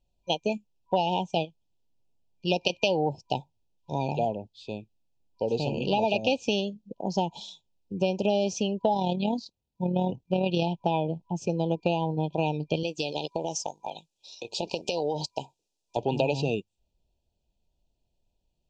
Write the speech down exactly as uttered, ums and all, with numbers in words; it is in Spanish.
Fíjate, puedes hacer lo que te gusta, ¿verdad? Claro, sí. Por eso Sí, mismo, la o verdad sea, que sí. O sea, dentro de cinco años uno debería estar haciendo lo que a uno realmente le llena el corazón, ¿verdad? Lo que te exactamente. gusta, Apuntar ese ¿verdad? ahí.